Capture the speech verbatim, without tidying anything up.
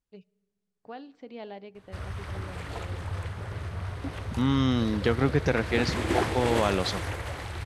Es- ¿Cuál sería el área que te, a ti te ayuda a descansar? Mm, yo creo que te refieres un poco a los ojos.